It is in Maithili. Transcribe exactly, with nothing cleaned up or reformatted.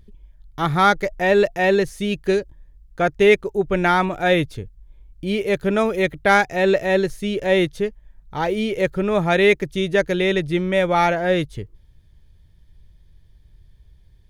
अहाँक एल.एल.सी.क कतेक उपनाम अछि? ई एखनहुँ एकटा एल.एल.सी. अछि आ ई एखनो हरेक चीजक लेल जिम्मेवार अछि।